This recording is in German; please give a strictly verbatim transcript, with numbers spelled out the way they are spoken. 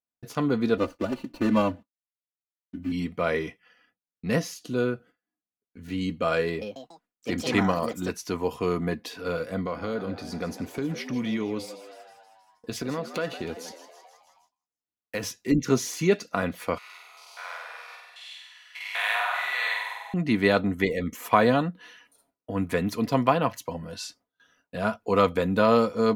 Jetzt haben wir wieder das gleiche Thema wie bei Nestle, wie bei dem Thema letzte Woche mit, äh, Amber Heard und diesen ganzen Filmstudios. Ist ja genau das Gleiche jetzt. Es interessiert einfach die werden W M feiern und wenn's unterm Weihnachtsbaum ist. Ja, oder wenn da, äh,